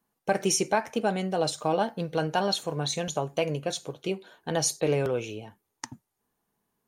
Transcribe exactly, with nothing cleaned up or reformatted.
Participà activament de l'escola implantant les formacions del tècnic esportiu en espeleologia.